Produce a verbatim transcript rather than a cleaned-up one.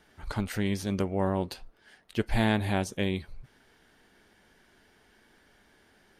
countries in the world, Japan has a